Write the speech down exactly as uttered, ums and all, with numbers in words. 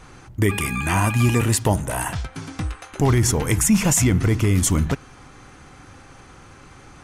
de que nadie le responda. Por eso, exija siempre que en su empresa